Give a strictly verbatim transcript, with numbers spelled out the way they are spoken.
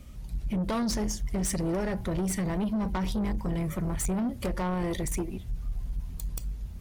Entonces, el servidor actualiza la misma página con la información que acaba de recibir.